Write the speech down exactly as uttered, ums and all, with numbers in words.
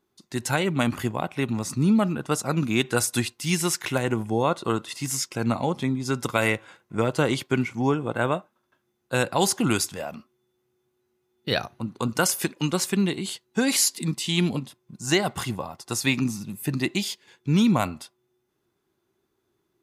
Detail in meinem Privatleben, was niemandem etwas angeht, dass durch dieses kleine Wort oder durch dieses kleine Outing, diese drei Wörter, ich bin schwul, whatever, äh, ausgelöst werden. Ja. Und, und, das, und das finde ich höchst intim und sehr privat. Deswegen finde ich, niemand